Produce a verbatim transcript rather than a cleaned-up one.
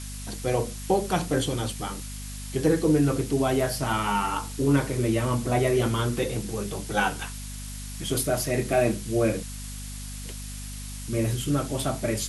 pero pocas personas van. Yo te recomiendo que tú vayas a una que le llaman Playa Diamante en Puerto Plata. Eso está cerca del puerto. Mira, eso es una cosa preciosa.